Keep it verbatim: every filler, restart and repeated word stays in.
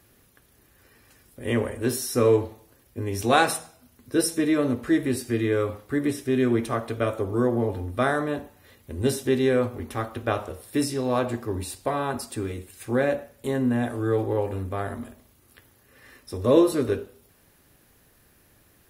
But anyway, this so in these last this video and the previous video, previous video we talked about the real world environment. In this video, we talked about the physiological response to a threat in that real world environment. So those are the